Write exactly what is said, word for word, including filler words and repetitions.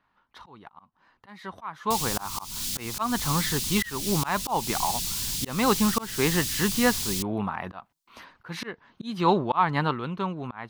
臭氧。但是话说回来哈，北方的城市即使雾霾爆表，也没有听说谁是直接死于雾霾的。可是一九五二年的伦敦雾霾